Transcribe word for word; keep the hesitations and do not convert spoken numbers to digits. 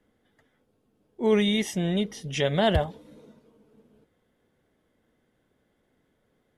Ur iyi-ten-id-teǧǧam ara.